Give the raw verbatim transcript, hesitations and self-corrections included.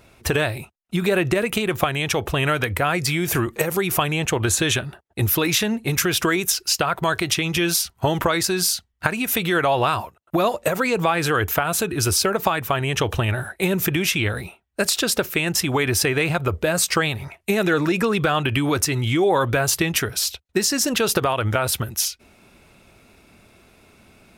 Today, you get a dedicated financial planner that guides you through every financial decision. Inflation, interest rates, stock market changes, home prices. How do you figure it all out? Well, every advisor at Facet is a certified financial planner and fiduciary. That's just a fancy way to say they have the best training, and they're legally bound to do what's in your best interest. This isn't just about investments.